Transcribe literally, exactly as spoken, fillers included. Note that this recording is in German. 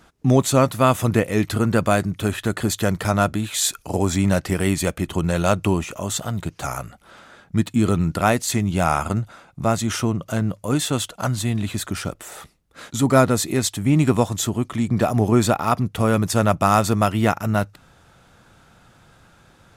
Mozart war von der älteren der beiden Töchter Christian Cannabichs, Rosina Theresia Petronella, durchaus angetan. Mit ihren dreizehn Jahren war sie schon ein äußerst ansehnliches Geschöpf. Sogar das erst wenige Wochen zurückliegende amoröse Abenteuer mit seiner Base Maria Anna